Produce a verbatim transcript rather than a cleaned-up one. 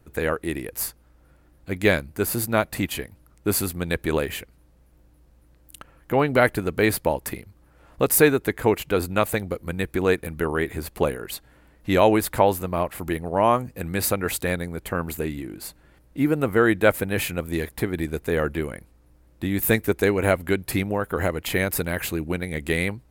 that they are idiots. Again, this is not teaching. This is manipulation. Going back to the baseball team, let's say that the coach does nothing but manipulate and berate his players. He always calls them out for being wrong and misunderstanding the terms they use, even the very definition of the activity that they are doing. Do you think that they would have good teamwork or have a chance in actually winning a game